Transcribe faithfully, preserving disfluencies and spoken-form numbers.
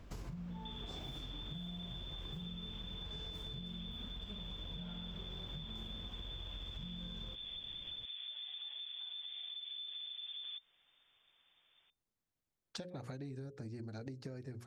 Chắc là phải đi thôi, từ vì mình đã đi chơi thì